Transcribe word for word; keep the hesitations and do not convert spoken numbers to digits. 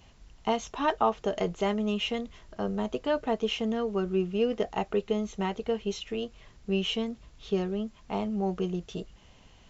as part of the examination a medical practitioner will review the applicant's medical history vision hearing and mobility